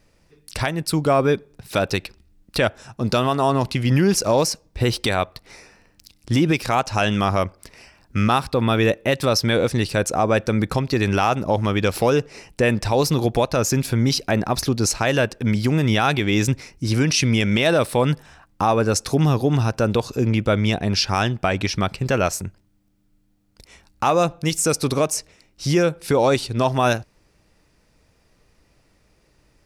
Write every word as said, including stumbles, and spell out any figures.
Keine Zugabe, fertig. Tja, und dann waren auch noch die Vinyls aus, Pech gehabt. Liebe Gradhallenmacher, macht doch mal wieder etwas mehr Öffentlichkeitsarbeit, dann bekommt ihr den Laden auch mal wieder voll, denn tausend Roboter sind für mich ein absolutes Highlight im jungen Jahr gewesen. Ich wünsche mir mehr davon, aber das Drumherum hat dann doch irgendwie bei mir einen schalen Beigeschmack hinterlassen. Aber nichtsdestotrotz, hier für euch nochmal